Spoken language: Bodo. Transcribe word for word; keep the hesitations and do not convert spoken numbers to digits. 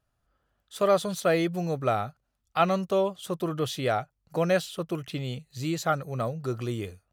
सरासनस्रायै बुङोब्ला, अनन्त चतुर्दशीआ गणेश चतुर्थीनि जि सान उनाव गोग्लैयो।